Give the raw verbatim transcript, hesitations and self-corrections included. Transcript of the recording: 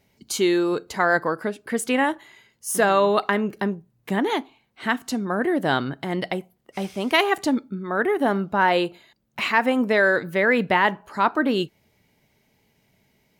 to Tarek or Christina. So mm-hmm. I'm I'm gonna have to murder them, and I I think I have to murder them by having their very bad property